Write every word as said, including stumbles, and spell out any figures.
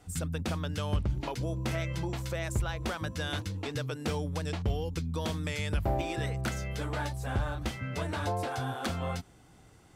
something coming on. My wolf pack move fast like Ramadan. You never know when it all be gone, man. I feel it. The right time, when I time.